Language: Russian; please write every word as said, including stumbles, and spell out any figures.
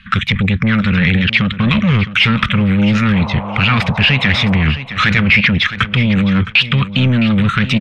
как типа GetMurder или чего-то подобного, человек, которого вы не знаете, пожалуйста, пишите о себе, хотя бы чуть-чуть, кто вы, что именно вы хотите